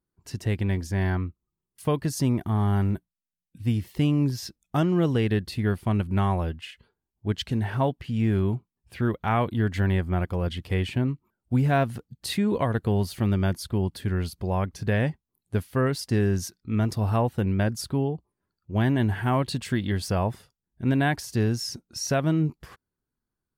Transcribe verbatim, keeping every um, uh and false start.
to take an exam, focusing on the things unrelated to your fund of knowledge, which can help you throughout your journey of medical education. We have two articles from the Med School Tutors blog today. The first is Mental Health in Med School, When and How to Treat Yourself. And the next is seven... Pr-